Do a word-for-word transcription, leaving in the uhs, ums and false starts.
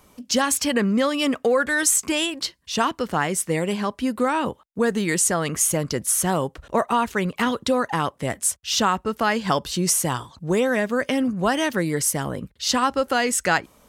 Just hit a million orders stage? Shopify's there to help you grow. Whether you're selling scented soap or offering outdoor outfits, Shopify helps you sell. Wherever and whatever you're selling, Shopify's got